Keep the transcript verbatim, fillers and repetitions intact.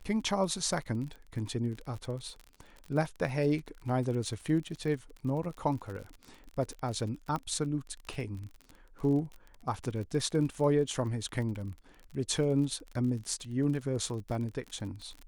King Charles the Second, continued Athos, left The Hague neither as a fugitive nor a conqueror, but as an absolute king, who, after a distant voyage from his kingdom, returns amidst universal benedictions.